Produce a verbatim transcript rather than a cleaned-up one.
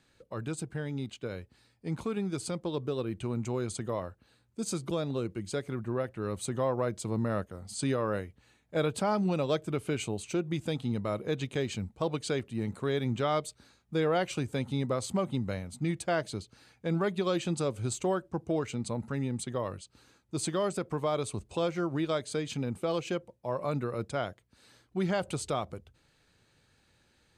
are disappearing each day, including the simple ability to enjoy a cigar. This is Glenn Loop, Executive Director of Cigar Rights of America, C R A. At a time when elected officials should be thinking about education, public safety, and creating jobs, they are actually thinking about smoking bans, new taxes, and regulations of historic proportions on premium cigars. The cigars that provide us with pleasure, relaxation, and fellowship are under attack. We have to stop it.